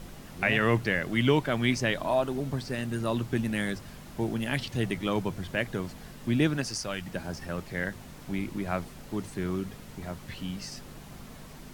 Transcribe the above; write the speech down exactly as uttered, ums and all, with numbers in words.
Yeah. Uh, you're up there. We look and we say, oh, the one percent is all the billionaires. But when you actually take the global perspective, we live in a society that has healthcare. We, we have good food. We have peace.